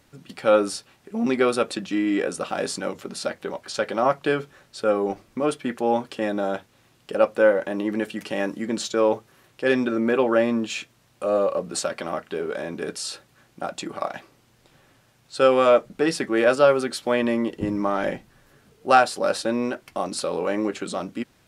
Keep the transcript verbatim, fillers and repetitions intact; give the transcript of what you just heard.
because it only goes up to G as the highest note for the second octave, so most people can uh, get up there, and even if you can't, you can still get into the middle range uh, of the second octave, and it's not too high. So uh, basically, as I was explaining in my last lesson on soloing, which was on B,